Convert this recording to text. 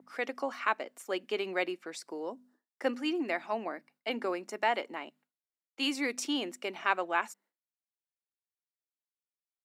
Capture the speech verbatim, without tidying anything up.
critical habits like getting ready for school, completing their homework, and going to bed at night. These routines can have a lasting